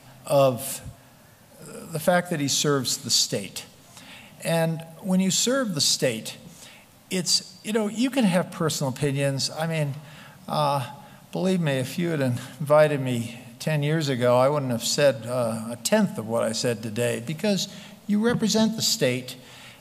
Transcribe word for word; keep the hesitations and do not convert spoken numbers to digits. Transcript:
of the fact that he serves the state. And when you serve the state, it's, you know, you can have personal opinions. I mean, uh, believe me, if you had invited me ten years ago, I wouldn't have said uh, a tenth of what I said today, because you represent the state,